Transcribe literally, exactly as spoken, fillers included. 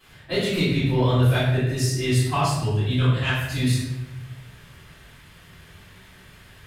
Educate people on the fact that this is possible, that you don't have to